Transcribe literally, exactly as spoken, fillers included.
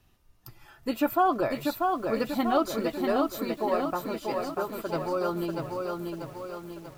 The Trafalgars, the Trafalgars, were the penultimate penultimate board battleships built for the Royal Navy.